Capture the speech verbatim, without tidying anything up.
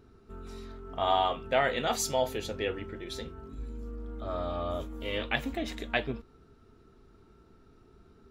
Um, there are enough small fish that they are reproducing. Uh, and I think I, should, I can